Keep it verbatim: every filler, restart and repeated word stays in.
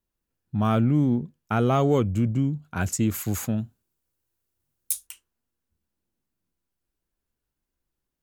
Màálù aláwọ̀ dúdú àti funfun